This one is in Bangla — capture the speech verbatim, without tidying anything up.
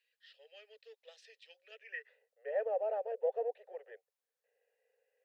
সময় মতো ক্লাসে যোগ না দিলে ম্যাম আবার আমায় বকাবকি করবেন।